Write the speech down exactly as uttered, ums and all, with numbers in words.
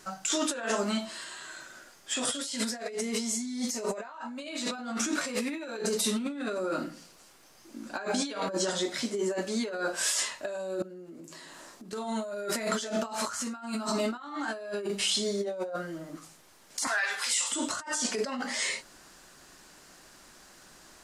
toute la journée. Surtout si vous avez des visites, voilà. Mais j'ai pas non plus prévu euh, des tenues euh, habits, on va dire. J'ai pris des habits euh, euh, dont, euh, que j'aime pas forcément énormément. Euh, et puis euh, voilà, j'ai pris surtout pratique. Donc